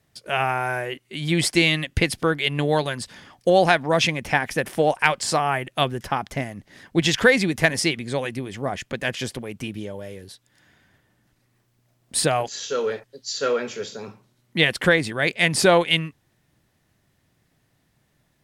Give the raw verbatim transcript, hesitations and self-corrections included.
uh, Houston, Pittsburgh, and New Orleans all have rushing attacks that fall outside of the top ten, which is crazy with Tennessee because all they do is rush, but that's just the way D V O A is. So it's so it's so interesting. Yeah, it's crazy, right? And so in